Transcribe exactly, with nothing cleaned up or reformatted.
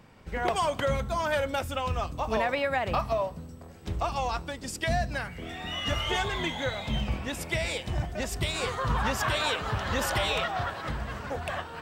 Girl. Come on, girl. Go ahead and mess it on up. Uh-oh. Whenever you're ready. Uh-oh. Uh-oh, I think you're scared now. You're feeling me, girl. You're scared. You're scared. You're scared. You're scared.